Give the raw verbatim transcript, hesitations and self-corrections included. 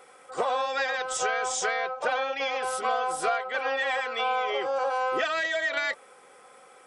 Koveče šetali smo zagrljeni, ja joj rekao